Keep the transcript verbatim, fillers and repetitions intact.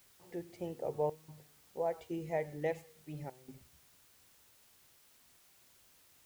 to think about what he had left behind.